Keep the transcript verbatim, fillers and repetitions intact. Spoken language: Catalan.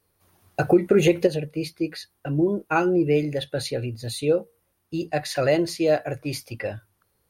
Acull projectes artístics amb un alt nivell d'especialització i excel·lència artística.